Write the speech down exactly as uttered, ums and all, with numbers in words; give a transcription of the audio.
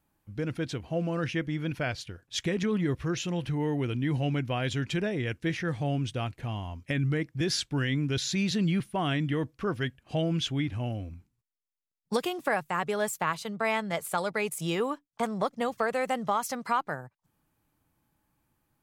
Benefits of home ownership even faster. Schedule your personal tour with a new home advisor today at Fisher Homes dot com and make this spring the season you find your perfect home sweet home. Looking for a fabulous fashion brand that celebrates you? Then look no further than Boston Proper.